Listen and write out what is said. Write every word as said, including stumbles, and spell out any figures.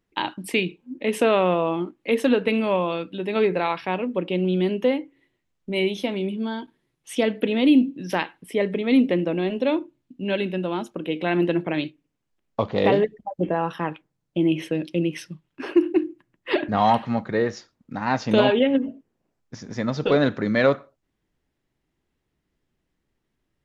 Ah, sí, eso, eso lo tengo, lo tengo que trabajar porque en mi mente me dije a mí misma, si al primer, in- o sea, si al primer intento no entro, no lo intento más porque claramente no es para mí. Ok. Tal vez tenga que trabajar en eso, en eso. No, ¿cómo crees? Nada, si no, Todavía, si si no se puede en el primero,